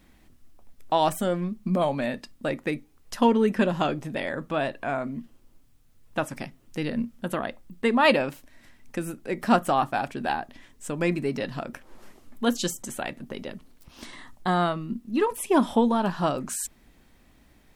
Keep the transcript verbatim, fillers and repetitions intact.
awesome moment. Like, they totally could have hugged there, but um, that's okay. They didn't. That's all right. They might have, because it cuts off after that. So maybe they did hug. Let's just decide that they did. Um, you don't see a whole lot of hugs.